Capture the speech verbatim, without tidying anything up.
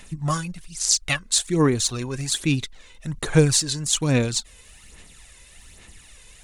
Mind if he stamps furiously with his feet and curses and swears?